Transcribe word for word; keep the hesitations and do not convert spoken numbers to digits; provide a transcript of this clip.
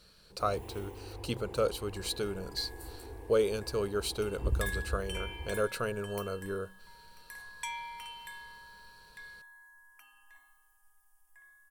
type to keep in touch with your students. Wait until your student becomes a trainer and they're training one of your